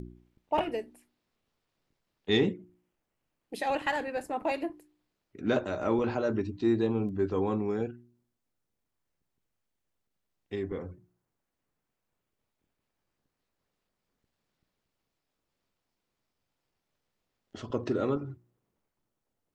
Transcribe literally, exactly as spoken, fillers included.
بايلوت. ايه؟ مش اول حلقه بيبقى اسمها بايلوت؟ لا، اول حلقه بتبتدي دايما بذا وان وير. ايه بقى؟ فقدت الامل.